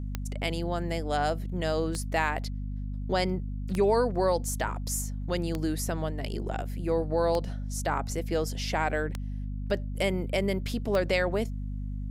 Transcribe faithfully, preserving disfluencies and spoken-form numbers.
anyone they love knows that when your world stops, when you lose someone that you love, your world stops. It feels shattered. But and and then people are there with